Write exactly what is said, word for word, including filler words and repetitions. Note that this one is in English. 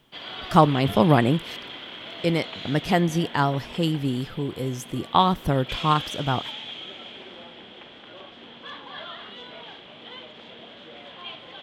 called Mindful Running. In it, Mackenzie L. Havey, who is the author, talks about